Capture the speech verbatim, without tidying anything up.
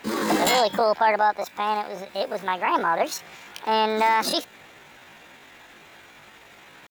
The really cool part about this pen, it was, it was my grandmother's, and uh, she